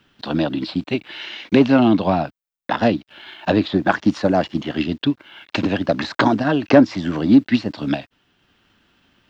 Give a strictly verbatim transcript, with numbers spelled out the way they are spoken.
notre maire d'une cité, mais dans un endroit pareil, avec ce marquis de Solage qui dirigeait tout, qu'un véritable scandale qu'un de ses ouvriers puisse être maire.